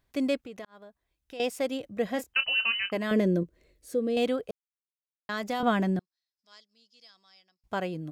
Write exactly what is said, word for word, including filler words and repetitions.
ത്തിന്റെ പിതാവ് കേസരി ബൃഹസ്പതിയുടെ മകനാണെന്നും സുമേരു എന്ന രാജാവാണെന്നും വാൽമീകി രാമായണം പറയുന്നു.